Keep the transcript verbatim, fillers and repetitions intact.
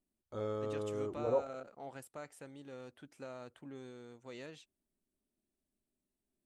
C'est-à-dire, tu veux Euh, ou alors, pas, on reste pas à Ksamil euh, toute la, tout le voyage?